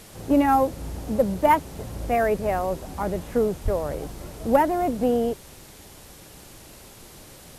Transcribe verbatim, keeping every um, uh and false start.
You know, the best fairy tales are the true stories, whether it be